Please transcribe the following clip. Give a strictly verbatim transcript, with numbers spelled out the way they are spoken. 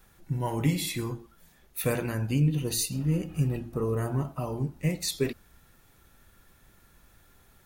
Mauricio Fernandini recibe en el programa a un expresidente